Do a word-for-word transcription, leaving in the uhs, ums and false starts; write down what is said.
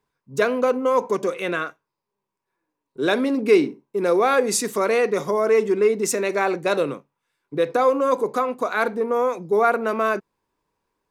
janganno koto ena Lamine Gueye ina wawi siforede hoorejo leydi Sénégal gadono nde tawno ko kanko ardino gouvernement